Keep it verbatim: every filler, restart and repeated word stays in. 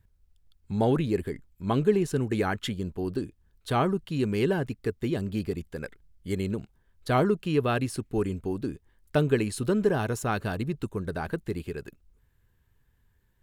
மௌரியர்கள் மங்களேசனுடைய ஆட்சியின் போது சாளுக்கிய மேலாதிக்கத்தை அங்கீகரித்தனர், எனினும் சாளுக்கிய வாரிசுப் போரின் போது தங்களை சுதந்திர அரசாக அறிவித்துக் கொண்டதாகத் தெரிகிறது.